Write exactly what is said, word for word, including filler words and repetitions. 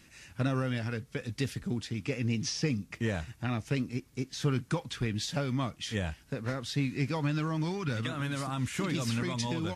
I know Romeo had a bit of difficulty getting in sync. Yeah. And I think it, it sort of got to him so much yeah. that perhaps he, he got him in the wrong order. He got him in the, I'm sure he got him in the wrong order.